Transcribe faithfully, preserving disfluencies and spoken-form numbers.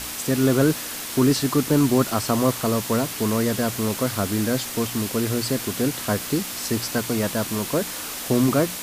state level police recruitment board আসামৰ ফালৰ পৰা পুনৰ ইয়াতে আপোনালোকৰ হাবিলদাৰ পোষ্ট মুকলি হৈছে টোটেল থাৰ্টি ছিক্সটাকৈ ইয়াতে আপোনালোকৰ হোম গাৰ্ড